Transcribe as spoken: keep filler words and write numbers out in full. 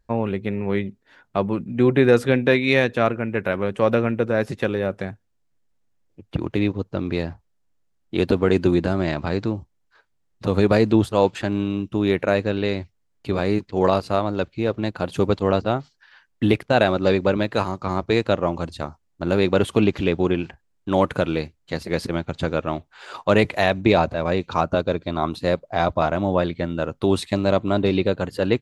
हूँ, लेकिन वही, अब ड्यूटी दस घंटे की है, चार घंटे ट्रैवल, चौदह घंटे तो ऐसे ही चले जाते हैं। ड्यूटी भी बहुत लंबी है। ये तो बड़ी दुविधा में है भाई तू। तो फिर भाई दूसरा ऑप्शन तू ये ट्राई कर ले कि भाई थोड़ा सा मतलब कि अपने खर्चों पे थोड़ा सा लिखता रहे, मतलब एक बार मैं कहाँ कहाँ पे कर रहा हूँ खर्चा, मतलब एक बार उसको लिख ले पूरी, नोट कर ले कैसे कैसे मैं खर्चा कर रहा हूँ। और एक ऐप भी आता है भाई, खाता करके नाम से ऐप ऐप आ रहा है मोबाइल के अंदर, तो उसके अंदर अपना डेली का खर्चा लिख,